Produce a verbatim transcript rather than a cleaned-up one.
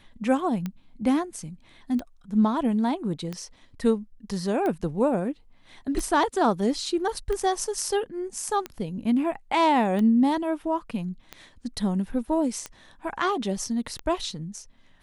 drawing, dancing, and the modern languages to deserve the word. And besides all this, she must possess a certain something in her air and manner of walking, the tone of her voice, her address and expressions.